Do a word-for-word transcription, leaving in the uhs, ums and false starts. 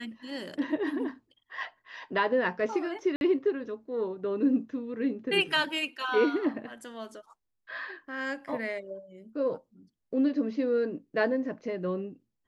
그 나는 아까 처음에? 시금치를 힌트를 줬고 너는 두부를 힌트를 줬지. 그러니까 그러니까 맞아 맞아. 아 어, 그래. 그 맞아, 맞아. 오늘 점심은 나는 잡채, 넌